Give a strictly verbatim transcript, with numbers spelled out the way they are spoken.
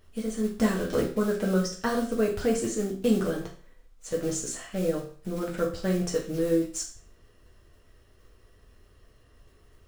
"It is undoubtedly one of the most out-of-the-way places in England," said Missus Hale in one of her plaintive moods.